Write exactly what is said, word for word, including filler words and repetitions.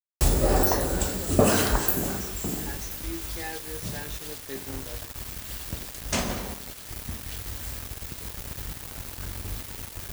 تصویر کرده سرشون رو تکون داده.